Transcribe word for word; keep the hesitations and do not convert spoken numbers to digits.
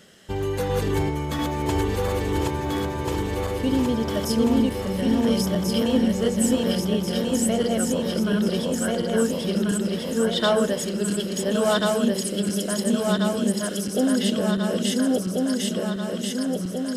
Für die Meditation, für die Meditation, schau, dass ihr wirklich diese Noah, schau, dass ihr wirklich diese Noah, schau, dass ihr ungestört, ungestört, ungestört,